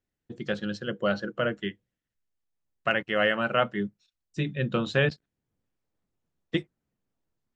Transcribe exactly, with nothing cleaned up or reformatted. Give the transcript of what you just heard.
modificaciones se le puede hacer para que, para que vaya más rápido. Sí, entonces, sí,